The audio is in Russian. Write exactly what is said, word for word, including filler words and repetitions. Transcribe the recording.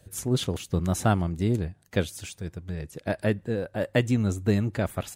Слышал, что на самом деле, кажется, что это, блядь, один из ДНК «Форсажа».